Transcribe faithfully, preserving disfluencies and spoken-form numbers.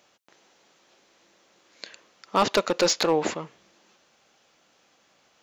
автокатастрофы